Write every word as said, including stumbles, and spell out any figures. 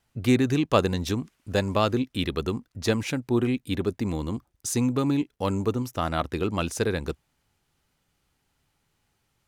ഗിരിധിൽ പതിനഞ്ചും ധൻബാദിൽ ഇരുപതും ജംഷഡ്പൂരിൽ ഇരുപത്തിമൂന്നും സിങ്ബമിൽ ഒമ്പതും സ്ഥാനാർത്ഥികൾ മത്സരരംഗത്തുണ്ട്.